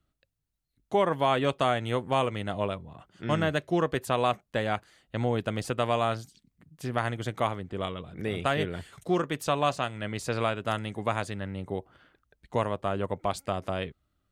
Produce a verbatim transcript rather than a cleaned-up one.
korvaa jotain jo valmiina olevaa. Mm. On näitä kurpitsalatteja ja muita, missä tavallaan siis vähän niin kuin sen kahvin tilalle laitetaan. Niin, tai kyllä. Kurpitsa lasagne, missä se laitetaan niin kuin vähän sinne, niin kuin korvataan joko pastaa tai